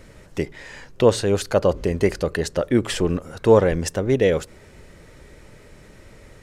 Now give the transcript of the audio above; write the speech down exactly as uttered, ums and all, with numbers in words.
Tuossa just katsottiin TikTokista yksi sun tuoreimmista videoista.